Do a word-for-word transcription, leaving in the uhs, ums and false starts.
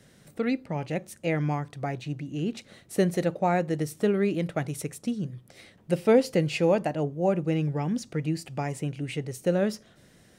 three projects earmarked by G B H since it acquired the distillery in twenty sixteen. The first ensured that award-winning rums produced by Saint Lucia distillers